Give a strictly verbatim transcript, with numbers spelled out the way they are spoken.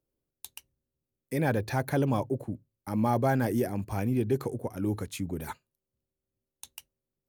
Ina da takalma uku, amma ba na iya amfani da duka uku a lokaci guda.